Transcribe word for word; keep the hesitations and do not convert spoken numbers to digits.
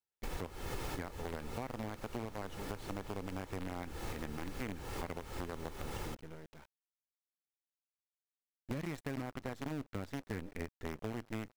Ja olen varma, että tulevaisuudessa me tulemme näkemään enemmänkin arvottuja luottamushenkilöitä. Järjestelmää pitäisi muuttaa siten, ettei politiikka